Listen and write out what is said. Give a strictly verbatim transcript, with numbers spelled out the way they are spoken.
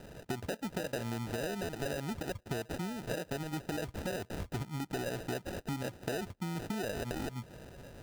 Den Treppenpferd nehmen soll, wenn er nicht abkürzen, wenn er die vielleicht selbst, und Nikolaus selbst die nach selbsten Schuhe, wenn er eben